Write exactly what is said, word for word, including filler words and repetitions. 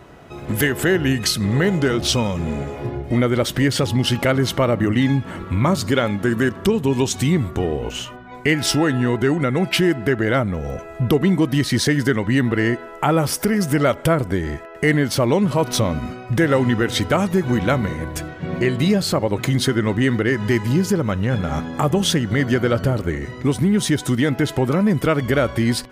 de Félix Mendelssohn, una de las piezas musicales para violín más grande de todos los tiempos. El sueño de una noche de verano, domingo dieciséis de noviembre a las tres de la tarde, en el Salón Hudson de la Universidad de Willamette. El día sábado quince de noviembre, de diez de la mañana a doce y media de la tarde, los niños y estudiantes podrán entrar gratis